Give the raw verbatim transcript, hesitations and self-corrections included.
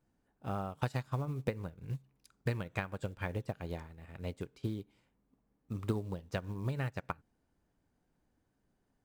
เอ่อเขาใช้คำว่ามันเป็นเหมือนเป็นเหมือนการผจญภัยด้วยจักรยานนะฮะในจุดที่ดูเหมือนจะไม่น่าจะปั่น